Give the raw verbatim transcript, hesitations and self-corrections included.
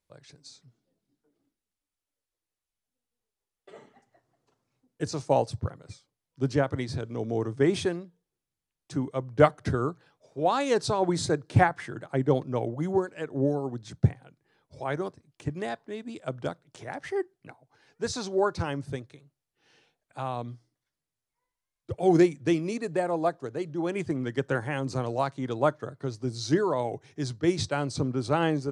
elections. It's a false premise. The Japanese had no motivation to abduct her. Why it's always said captured, I don't know. We weren't at war with Japan. Why don't they? Kidnapped maybe? Abducted? Captured? No. This is wartime thinking. Um, oh, they, they needed that Electra. They'd do anything to get their hands on a Lockheed Electra because the Zero is based on some designs that